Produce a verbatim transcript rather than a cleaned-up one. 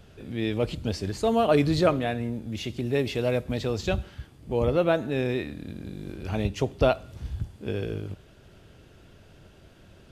Bir vakit meselesi ama ayıracağım yani bir şekilde bir şeyler yapmaya çalışacağım. Bu arada ben e, hani çok da e,